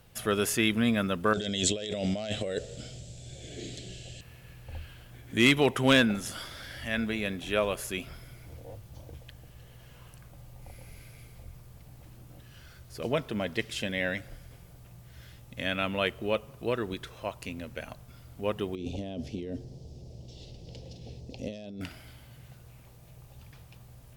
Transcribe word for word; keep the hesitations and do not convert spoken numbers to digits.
for this evening and the burden he's laid on my heart. The evil twins, envy and jealousy. So I went to my dictionary and I'm like, what what are we talking about? What do we have here? And